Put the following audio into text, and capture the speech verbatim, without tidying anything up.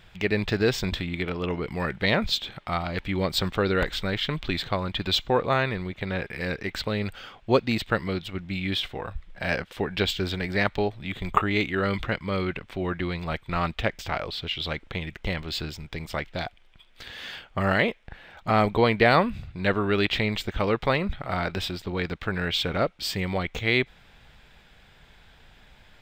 get into this until you get a little bit more advanced. Uh, if you want some further explanation, please call into the support line and we can uh, explain what these print modes would be used for. Uh, for just as an example, you can create your own print mode for doing like non-textiles, such as like painted canvases and things like that. Alright, uh, going down, never really changed the color plane. Uh, this is the way the printer is set up. C M Y K